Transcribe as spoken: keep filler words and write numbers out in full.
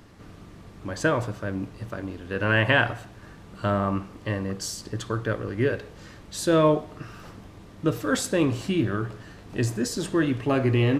myself if I if I needed it, and I have, um, and it's it's worked out really good. So the first thing here is this is where you plug it in.